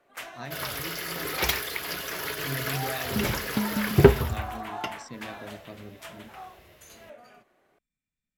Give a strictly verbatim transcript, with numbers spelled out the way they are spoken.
Ai, não. Você é minha dona favorita.